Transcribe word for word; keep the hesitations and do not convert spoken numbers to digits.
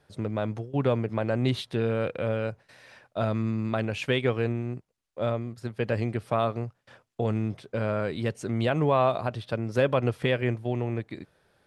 Also mit meinem Bruder, mit meiner Nichte, äh, ähm, meiner Schwägerin ähm, sind wir dahin gefahren. Und äh, jetzt im Januar hatte ich dann selber eine Ferienwohnung, eine